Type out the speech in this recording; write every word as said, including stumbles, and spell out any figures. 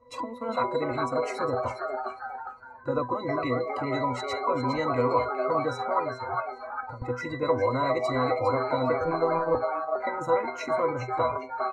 청소년 아카데미 행사가 취소됐다. 대덕구는 육 일 김재동 씨 측과 논의한 결과 현재 상황에서 당초 취지대로 원활하게 진행하기 어렵다는데 공론으로 행사를 취소하기로 했다.